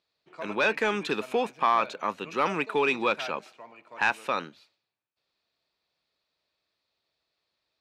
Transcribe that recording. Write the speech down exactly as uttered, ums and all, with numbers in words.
and welcome to the fourth part of the drum recording workshop. Have fun!